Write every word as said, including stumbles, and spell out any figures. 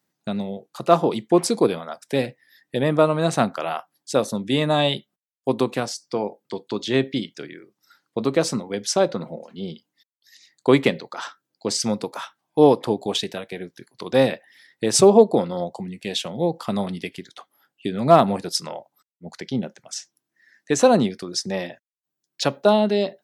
あの片方一方通行ではなくて、メンバーの皆さんから実はその ビーエヌアイポッドキャストドットジェーピー というポッドキャストのウェブサイトの方にご意見とかご質問とかを投稿していただけるということで、双方向のコミュニケーションを可能にできるというのがもう一つの目的になっています。で、さらに言うとですね、チャプターで